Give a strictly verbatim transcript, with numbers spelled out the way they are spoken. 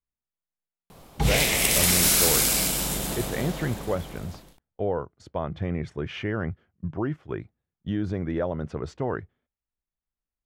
That's a neat story. It's answering questions or spontaneously sharing briefly using the elements of a story.